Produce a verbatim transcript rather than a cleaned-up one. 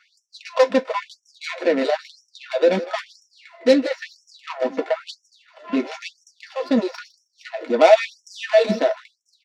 Competencias reveladas de las del desarrollo musical de sus cenizas llevadas a realizar